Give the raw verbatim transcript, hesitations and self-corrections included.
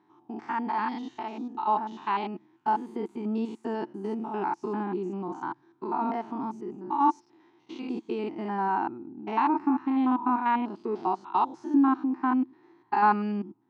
und kann dann entsprechend auch entscheiden, was ist jetzt die nächste sinnvolle Aktion an diesem Nutzer. Bekommen wir von uns diesen Post, schicke ich den in eine Werbekampagne nochmal rein, das durchaus auch Sinn machen kann. Ähm,